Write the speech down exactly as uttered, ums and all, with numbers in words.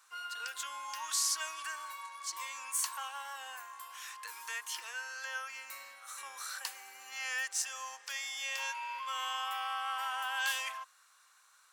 这种无声的精彩，等待天亮以后，黑夜就被掩埋。